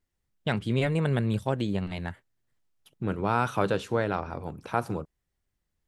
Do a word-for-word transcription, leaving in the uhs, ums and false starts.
อย่างพรีเมียมนี่มันมันมีข้อดียังไงนะเหมือนว่าเขาจะช่วยเราครับผมถ้าสมมติ